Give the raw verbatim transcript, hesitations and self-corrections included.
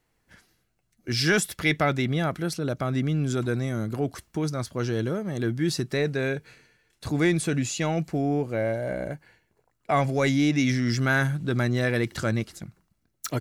juste pré-pandémie en plus. Là, la pandémie nous a donné un gros coup de pouce dans ce projet-là, mais le but, c'était de trouver une solution pour euh, envoyer des jugements de manière électronique. T'sais. OK.